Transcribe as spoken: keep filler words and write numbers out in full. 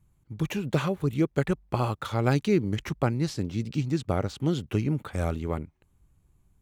بہٕ چھس دہَو ؤرۍیو پیٹھٕ پاک حالانکہ مےٚ چھ پننہ سنجیدگی ہنٛدس بارس منٛز دویم خیال یوان۔